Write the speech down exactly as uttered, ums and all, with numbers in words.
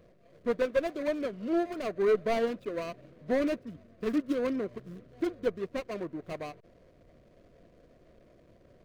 to dangane da wannan mu muna goyon bayan cewa gwamnati ta rige wannan kuɗi duk da bai saba ma doka ba